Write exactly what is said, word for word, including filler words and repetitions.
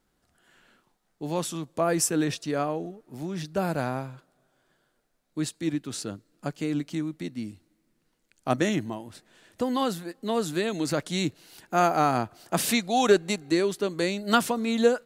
o vosso Pai Celestial vos dará o Espírito Santo, aquele que o pedir. Amém, irmãos? Então nós, nós vemos aqui a, a, a figura de Deus também na família